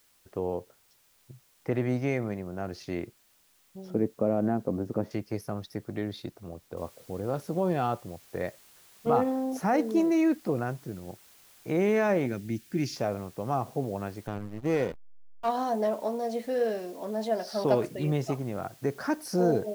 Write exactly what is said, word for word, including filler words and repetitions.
と、テレビゲームにもなるし、それからなんか難しい計算をしてくれるしと思っては、これはすごいなと思って。まあ、最近で言うと、なんていうの エーアイ がびっくりしちゃうのと、まあ、ほぼ同じ感じで。ああ、なる同じ風、同じような感覚というか。そう、イメージ的には。で、かつ、